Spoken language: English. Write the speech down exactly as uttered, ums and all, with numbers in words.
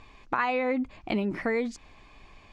inspired and encouraged